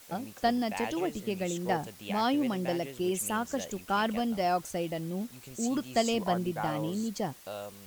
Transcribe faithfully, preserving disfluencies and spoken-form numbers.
ತನ್ನ ಚಟುವಟಿಕೆಗಳಿಂದ ವಾಯುಮಂಡಲಕ್ಕೆ ಸಾಕಷ್ಟು ಕಾರ್ಬನ್ ಡೈಆಕ್ಸೈಡ್ ಅನ್ನು ಊಡುತ್ತಲೇ ಬಂದಿದ್ದಾನೆ ನಿಜ.